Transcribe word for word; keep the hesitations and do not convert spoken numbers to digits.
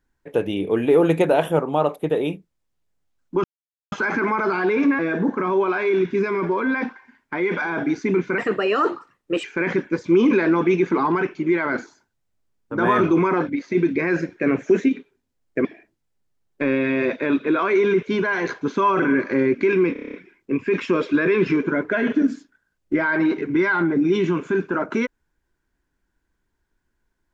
الحته دي قول لي قول لي كده اخر مرض كده ايه؟ بص، اخر مرض علينا بكره هو الاي ال تي زي ما بقول لك. هيبقى بيصيب الفراخ البياض، مش فراخ التسمين، لانه بيجي في الاعمار الكبيره بس. ده تمام. برضو مرض بيصيب الجهاز التنفسي. الاي ال تي ده اختصار آه، كلمه انفكشوس لارينجيو تراكايتس، يعني بيعمل ليجون في التراكيه.